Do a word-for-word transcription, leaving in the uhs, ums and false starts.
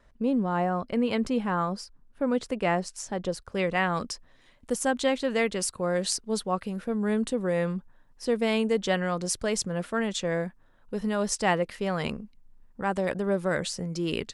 Meanwhile, in the empty house, from which the guests had just cleared out, the subject of their discourse was walking from room to room, surveying the general displacement of furniture, with no ecstatic feeling. Rather the reverse, indeed.